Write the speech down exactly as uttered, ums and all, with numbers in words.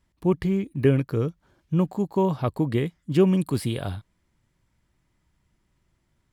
ᱯᱩᱴᱷᱤ, ᱰᱟᱹᱲᱠᱟᱹ ᱱᱩᱠᱩ ᱠᱚ ᱦᱟᱠᱩ ᱜᱮ ᱡᱚᱢᱤᱧ ᱠᱩᱥᱤᱭᱟᱜᱼᱟ ᱾